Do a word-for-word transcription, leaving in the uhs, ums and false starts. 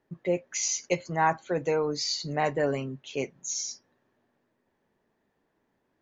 Olympics if not for those meddling kids.